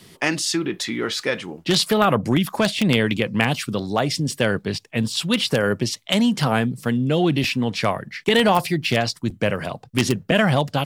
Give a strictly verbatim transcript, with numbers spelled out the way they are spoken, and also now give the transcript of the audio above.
and suited to your schedule. Just fill out a brief questionnaire to get matched with a licensed therapist and switch therapists anytime for no additional charge. Get it off your chest with BetterHelp. Visit better help dot